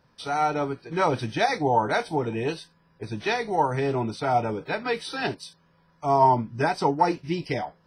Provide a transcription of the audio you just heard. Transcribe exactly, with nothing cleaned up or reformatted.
side of it. No, it's a Jaguar. That's what it is. It's a Jaguar head on the side of it. That makes sense. Um, that's a white decal.